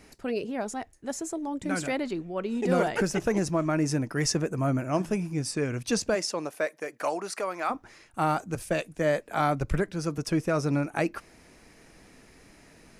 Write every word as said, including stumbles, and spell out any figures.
putting it here. I was like, this is a long-term no, no. strategy. What are you doing? No, because the thing is, my money's in aggressive at the moment, and I'm thinking conservative, just based on the fact that gold is going up, uh, the fact that uh, the predictors of the two thousand eight